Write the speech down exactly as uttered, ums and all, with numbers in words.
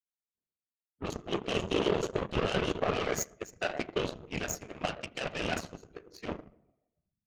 Los propios módulos controlan los valores estáticos y la cinemática de la suspensión.